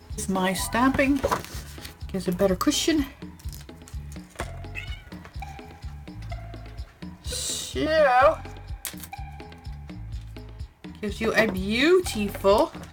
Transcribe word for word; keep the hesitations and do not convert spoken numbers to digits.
My stamping gives a better cushion. So gives you a beautiful